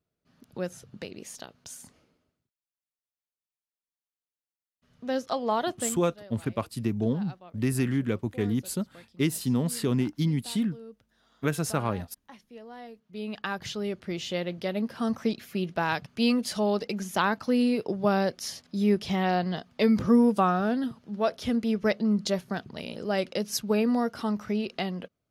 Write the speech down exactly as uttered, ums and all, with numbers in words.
with baby steps. Soit on fait partie des bons, des élus de l'Apocalypse, et sinon, si on est inutile, ben ça sert à rien. I feel like being actually appreciated, getting concrete feedback, being told exactly what you can improve on, what can be written differently. Like, it's way more concrete and